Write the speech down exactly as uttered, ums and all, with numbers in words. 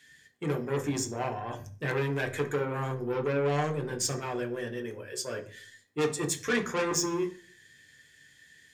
you know, Murphy's Law. Everything that could go wrong will go wrong, and then somehow they win anyways. Like, it, it's pretty crazy.